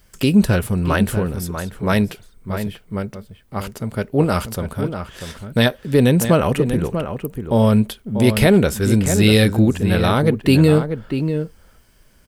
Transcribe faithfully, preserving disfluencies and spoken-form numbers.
Das Gegenteil von Mindfulness. Mindfulness. Mind, Mind, Mind, Mind, Achtsamkeit, Unachtsamkeit. Unachtsamkeit. Naja, wir nennen es naja, mal Autopilot. Mal Autopilot. Und wir Und kennen das. Wir, wir sind sehr das. gut in der Lage, Dinge, Dinge